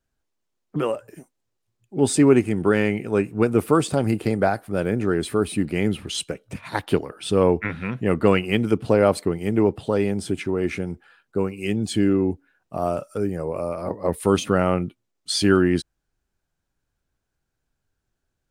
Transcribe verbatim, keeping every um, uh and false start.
I mean, we'll see what he can bring. Like when the first time he came back from that injury, his first few games were spectacular. So, mm-hmm. you know, going into the playoffs, going into a play-in situation, going into, uh, you know, a, a first round series,